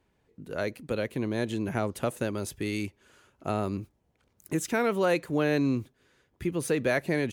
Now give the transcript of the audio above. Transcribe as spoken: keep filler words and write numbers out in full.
I, but I can imagine how tough that must be. Um, it's kind of like when people say backhanded